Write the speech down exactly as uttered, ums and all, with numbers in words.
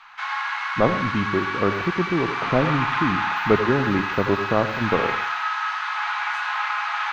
Mountain beavers are capable of climbing trees but rarely travel far from birds.